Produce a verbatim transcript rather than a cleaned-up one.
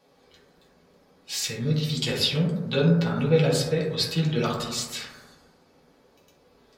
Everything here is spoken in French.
Ces modifications donnent un nouvel aspect au style de l'artiste.